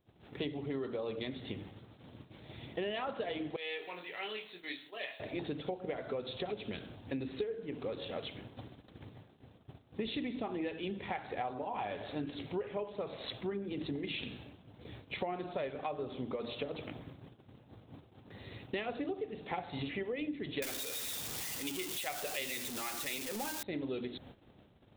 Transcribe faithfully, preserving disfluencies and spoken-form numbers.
people who rebel against him. And in our day, where one of the only taboos left is to talk about God's judgment and the certainty of God's judgment, this should be something that impacts our lives and sp- helps us spring into mission, trying to save others from God's judgment. Now, as we look at this passage, if you're reading through Genesis and you hit chapter eighteen to nineteen, it might seem a little bit